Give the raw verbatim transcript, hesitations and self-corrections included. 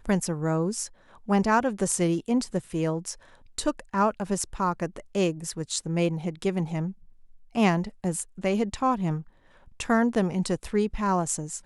Prince arose, went out of the city into the fields, took out of his pocket the eggs which the maiden had given him, and, as they had taught him, turned them into three palaces,